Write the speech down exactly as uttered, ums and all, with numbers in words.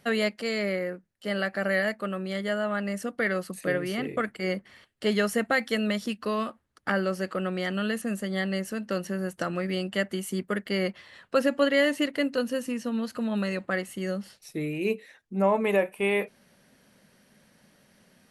Sabía que, que en la carrera de economía ya daban eso, pero súper Sí, bien, sí. porque que yo sepa, aquí en México a los de economía no les enseñan eso, entonces está muy bien que a ti sí, porque pues se podría decir que entonces sí somos como medio parecidos. Sí, no, mira que